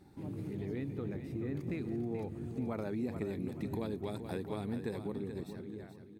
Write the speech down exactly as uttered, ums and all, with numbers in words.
El evento, el accidente, hubo un guardavidas que diagnosticó adecuad, adecuadamente de acuerdo a lo que sabía.